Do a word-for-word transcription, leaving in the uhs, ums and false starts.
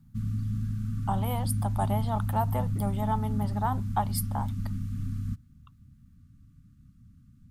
A l'est apareix el cràter lleugerament més gran Aristarc.